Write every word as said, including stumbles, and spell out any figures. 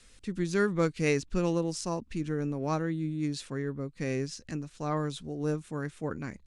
To preserve bouquets, put a little saltpeter in the water you use for your bouquets, and the flowers will live for a fortnight.